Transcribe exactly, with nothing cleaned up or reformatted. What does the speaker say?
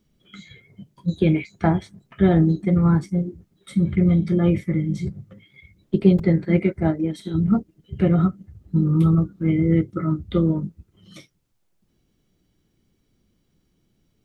con quién estás realmente no hace simplemente la diferencia y que intenta de que cada día sea mejor, pero ajá, uno no puede de pronto